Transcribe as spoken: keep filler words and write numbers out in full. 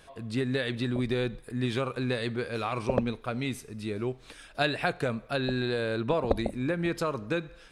ديال اللاعب ديال الوداد اللي جر اللاعب العرجون من القميص ديالو. الحكم البارودي لم يتردد